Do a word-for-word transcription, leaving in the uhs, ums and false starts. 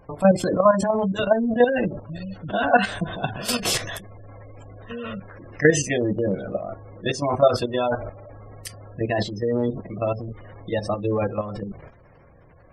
Phải sợi các bạn sao không đợi anh ơi. Chris is gonna be doing it a lot. This is my first video. They can actually see me in person. Yes, I'll do it a lot.